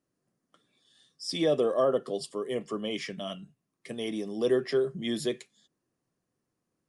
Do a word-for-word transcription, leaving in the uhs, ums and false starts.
See other articles for information on Canadian literature, music,